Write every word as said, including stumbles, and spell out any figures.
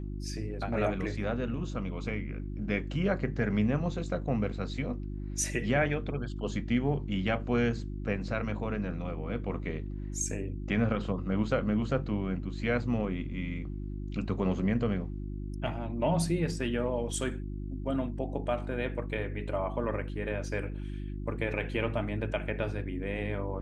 Sí, es a muy la amplio. velocidad de luz, amigos. O sea, de aquí a que terminemos esta conversación, Sí, ya hay otro dispositivo y ya puedes pensar mejor en el nuevo, ¿eh? Porque sí. tienes razón. Me gusta, me gusta tu entusiasmo y, y- y tu conocimiento, amigo. Ajá, no, sí, este, yo soy, bueno, un poco parte de, porque mi trabajo lo requiere hacer, porque requiero también de tarjetas de video